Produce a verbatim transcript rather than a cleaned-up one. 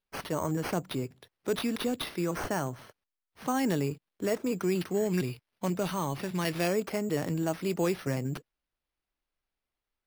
on the subject, but you'll judge for yourself. Finally, let me greet warmly, on behalf of my very tender and lovely boyfriend,